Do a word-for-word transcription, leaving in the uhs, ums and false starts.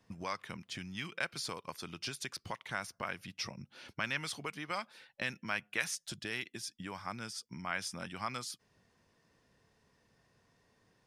Welcome to a new episode of the Logistics Podcast by Witron. My name is Robert Weber and my guest today is Johannes Meissner. Johannes,